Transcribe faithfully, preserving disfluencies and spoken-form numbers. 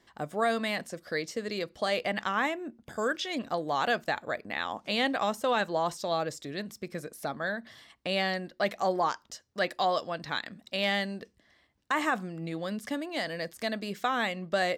of romance, of creativity, of play. And I'm purging a lot of that right now. And also I've lost a lot of students because it's summer, and like a lot, like all at one time. And I have new ones coming in and it's going to be fine. But